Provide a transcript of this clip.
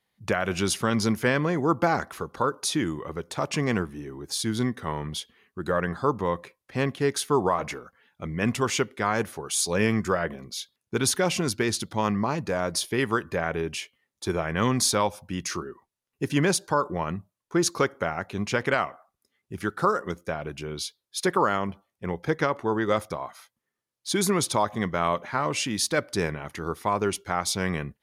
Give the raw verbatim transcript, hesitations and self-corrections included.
Dadage's friends and family, we're back for part two of a touching interview with Susan Combs regarding her book, Pancakes for Roger, a mentorship guide for slaying dragons. The discussion is based upon my dad's favorite dadage, to thine own self be true. If you missed part one, please click back and check it out. If you're current with dadages, stick around and we'll pick up where we left off. Susan was talking about how she stepped in after her father's passing and